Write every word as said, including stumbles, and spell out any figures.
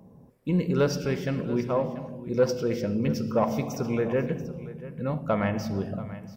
In illustration, we have illustration means graphics related, you know, commands we have.